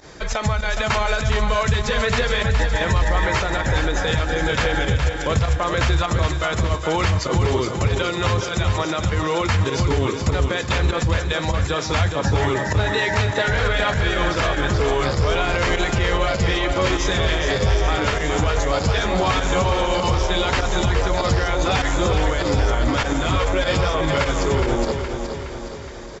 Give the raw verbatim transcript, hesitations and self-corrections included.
Some of them all a dream about the Jimmy Jimmy. Them a promise and a tell me say I'm Jimmy Jimmy. But a promise is a compared to a fool, so fool. But they don't know so that man have to roll the school. No bet them just wet them up just like a fool. The dignitary way I feel use up my tools. But I don't really care what people say. I don't really watch what them want to do. Still I got to like to my girls like glue. When I'm man, I play number two.